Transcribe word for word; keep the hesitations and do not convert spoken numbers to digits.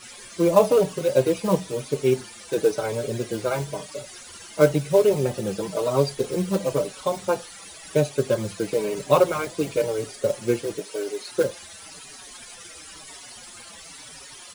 We also included additional tools to aid the designer in the design process. Our decoding mechanism allows the input of a complex gesture demonstration and automatically generates the visual declarative script.